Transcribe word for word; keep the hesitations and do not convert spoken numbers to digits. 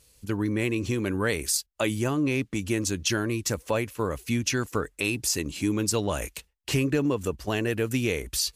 the remaining human race, a young ape begins a journey to fight for a future for apes and humans alike. Kingdom of the Planet of the Apes.